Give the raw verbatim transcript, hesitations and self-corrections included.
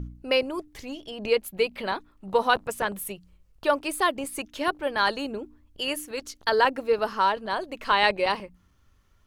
ਮੈਨੂੰ three idiots ਦੇਖਣਾ ਬਹੁਤ ਪਸੰਦ ਸੀ ਕਿਉਂਕਿ ਸਾਡੀ ਸਿੱਖਿਆ ਪ੍ਰਣਾਲੀ ਨੂੰ ਇਸ ਵਿੱਚ ਅਲੱਗ ਵਿਵਹਾਰ ਨਾਲ ਦਿਖਾਇਆ ਗਿਆ ਹੈ।